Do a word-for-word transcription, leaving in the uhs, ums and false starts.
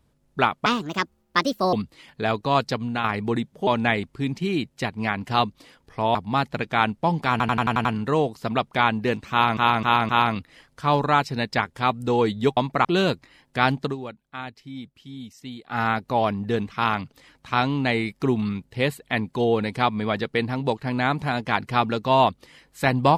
ประแป้งนะครับปาร์ตี้โฟมแล้วก็จำหน่ายบริโภคในพื้นที่จัดงานครับพร้อมมาตรการป้องกันโรคสำหรับการเดินทางทางทางทางเข้าราชอาณาจักรครับโดยยกปรับเลิกการตรวจ อาร์ ที พี ซี อาร์ ก่อนเดินทางทั้งในกลุ่ม Test and Go นะครับไม่ว่าจะเป็นทั้งบกทางน้ำทางอากาศครับแล้วก็ Sandbox